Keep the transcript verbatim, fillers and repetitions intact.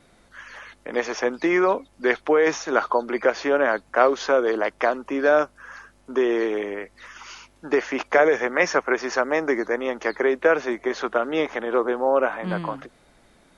en ese sentido. Después, las complicaciones a causa de la cantidad de, de fiscales de mesa, precisamente, que tenían que acreditarse, y que eso también generó demoras en mm. la constitución.